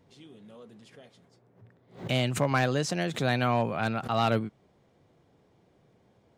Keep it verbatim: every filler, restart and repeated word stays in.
You and no other distractions. And for my listeners, because I know a lot of